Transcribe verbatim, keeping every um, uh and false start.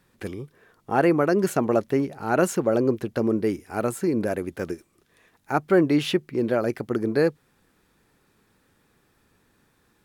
அரை மடங்கு சம்பளத்தை அரசு வழங்கும் திட்டம் ஒன்றை அரசு இன்று அறிவித்தது. அப்ரெண்டிஸ்ஷிப் என்று அழைக்கப்படுகின்ற